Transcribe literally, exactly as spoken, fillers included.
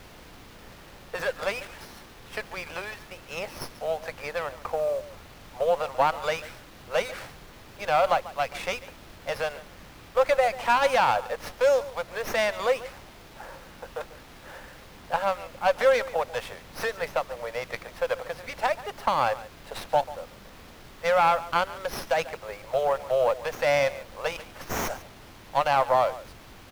Is it leaves? Should we lose the S altogether and call more than one leaf leaf? You know, like, like sheep, as in, look at that car yard, it's filled with Nissan Leaf. um, a very important issue, certainly something we need to consider, because if you take the time to spot them, there are unmistakably more and more Nissan Leafs on our roads.